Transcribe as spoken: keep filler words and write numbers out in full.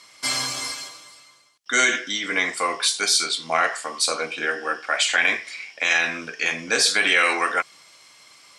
Good evening, folks. This is Mark from Southern Tier WordPress Training, and in this video we're going